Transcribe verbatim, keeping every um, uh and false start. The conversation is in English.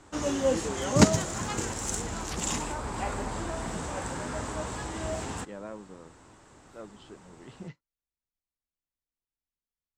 Yeah, that was a that was a shit movie.